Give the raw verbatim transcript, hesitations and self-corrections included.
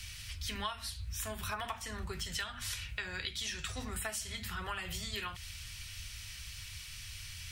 qui moi font vraiment partie de mon quotidien euh, et qui je trouve me facilitent vraiment la vie et